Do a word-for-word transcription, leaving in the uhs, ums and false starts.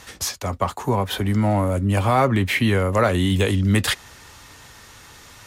c'est un parcours absolument admirable. Et puis, euh, voilà, il, il maîtrise